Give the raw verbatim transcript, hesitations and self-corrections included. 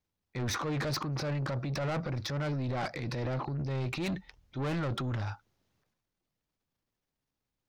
Eusko ikaskuntzaren kapitala pertsonak dira eta erakundeekin duen lotura.